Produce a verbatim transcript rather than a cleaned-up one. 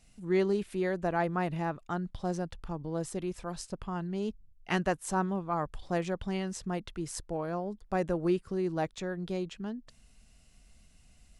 really feared that I might have unpleasant publicity thrust upon me, and that some of our pleasure plans might be spoiled by the weekly lecture engagement.